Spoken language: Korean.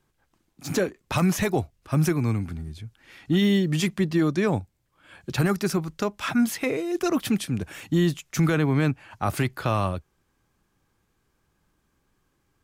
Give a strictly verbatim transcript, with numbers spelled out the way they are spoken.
진짜 밤새고 밤새고 노는 분위기죠. 이 뮤직비디오도요. 저녁 때서부터 밤새도록 춤춥니다. 이 중간에 보면 아프리카